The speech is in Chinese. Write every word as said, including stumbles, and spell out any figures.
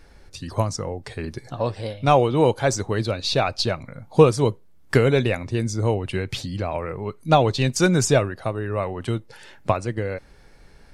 体况是 OK 的 OK。 那我如果开始回转下降了，或者是我隔了两天之后我觉得疲劳了，我那我今天真的是要 recovery ride， 我就把这个